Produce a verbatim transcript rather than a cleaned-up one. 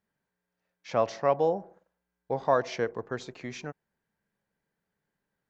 Shall trouble or hardship or persecution